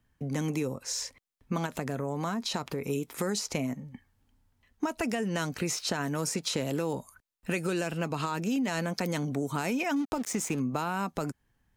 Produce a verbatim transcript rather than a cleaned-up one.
ng Diyos. Mga taga-Roma, chapter eight, verse ten. Matagal nang Kristiyano si Chelo. Regular na bahagi na ng kanyang buhay ang pagsisimba, pag